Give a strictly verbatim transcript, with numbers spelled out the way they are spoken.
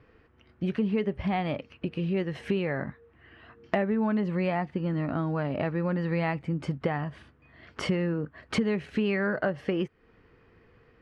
You can hear the panic. You can hear the fear. Everyone is reacting in their own way. Everyone is reacting to death, to to their fear of facing